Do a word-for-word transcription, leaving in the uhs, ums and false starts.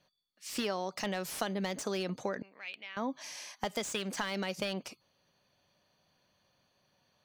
feel kind of fundamentally important right now. At the same time, I think